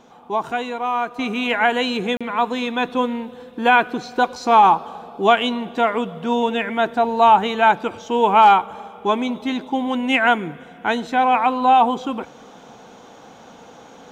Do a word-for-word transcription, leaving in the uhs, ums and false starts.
وخيراته عليهم عظيمة لا تستقصى، وإن تعدوا نعمة الله لا تحصوها. ومن تلكم النعم أن شرع الله سبحانه